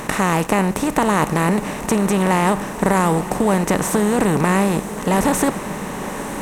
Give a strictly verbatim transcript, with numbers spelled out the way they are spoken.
ขายกันที่ตลาดนั้นจริงๆแล้วเราควรจะซื้อหรือไม่แล้วถ้าซื้อ